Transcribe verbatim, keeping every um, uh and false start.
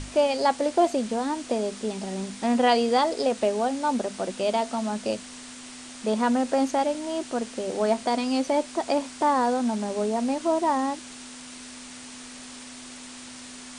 que la película se Yo antes de ti, en reali- en realidad le pegó el nombre porque era como que déjame pensar en mí porque voy a estar en ese est- estado, no me voy a mejorar.